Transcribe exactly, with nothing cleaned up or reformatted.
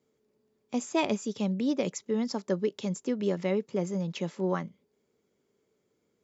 As sad as it can be, the experience of the wake can still be a very pleasant and cheerful one.